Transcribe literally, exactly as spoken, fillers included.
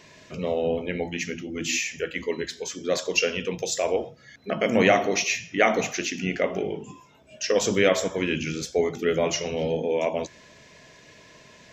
No, nie mogliśmy tu być w jakikolwiek sposób zaskoczeni tą postawą. Na pewno jakość, jakość przeciwnika, bo trzeba sobie jasno powiedzieć, że zespoły, które walczą o, o awans